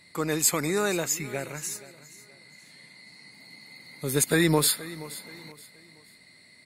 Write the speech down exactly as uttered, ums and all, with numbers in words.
Con el sonido de las cigarras nos despedimos.